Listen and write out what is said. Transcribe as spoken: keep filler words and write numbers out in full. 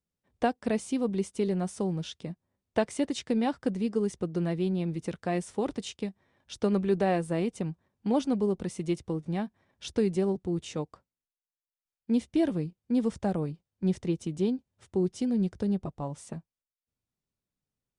Так красиво блестели на солнышке, так сеточка мягко двигалась под дуновением ветерка из форточки, что, наблюдая за этим, можно было просидеть полдня, что и делал паучок. Ни в первый, ни во второй, ни в третий день в паутину никто не попался.